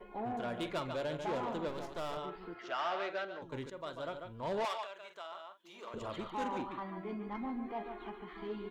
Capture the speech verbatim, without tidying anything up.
कंत्राटी कामगारांची अर्थव्यवस्था ज्या वेगान नोकरीच्या बाजाराक नवो आकार दिता ती अजापित करपी.